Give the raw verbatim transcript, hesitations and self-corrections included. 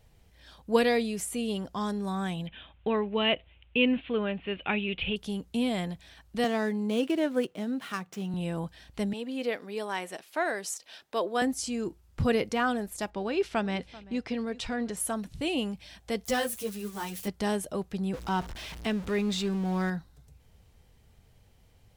What are you seeing online, or what influences are you taking in that are negatively impacting you that maybe you didn't realize at first, but once you put it down and step away from it, you can return to something that does give you life, that does open you up and brings you more